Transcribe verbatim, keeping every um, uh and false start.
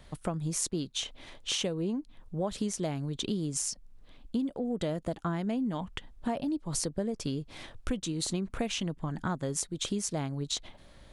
from his speech, showing what his language is, in order that I may not, by any possibility, produce an impression upon others which his language